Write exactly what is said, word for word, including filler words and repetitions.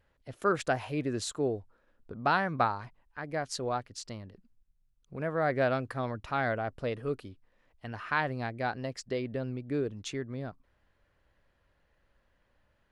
At first, I hated the school, but by and by, I got so I could stand it. Whenever I got uncommon tired, I played hooky, and the hiding I got next day done me good and cheered me up.